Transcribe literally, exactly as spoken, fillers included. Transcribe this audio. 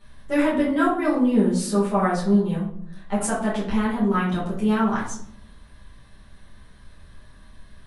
There had been no real news so far as we knew, except that Japan had lined up with the Allies.